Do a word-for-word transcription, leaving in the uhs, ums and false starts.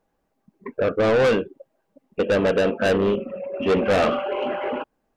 La parole est à Madame Annie, jeune femme.